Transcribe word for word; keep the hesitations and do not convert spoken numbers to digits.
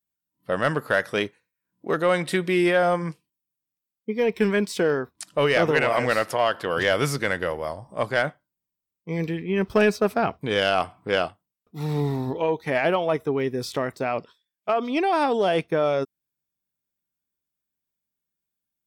if I remember correctly, we're going to be... Um, You're going to convince her. Oh, yeah, I'm going to I'm gonna talk to her. Yeah, this is going to go well. Okay. And you're know, playing stuff out. Yeah, yeah. Okay, I don't like the way this starts out. Um, you know how, like, uh,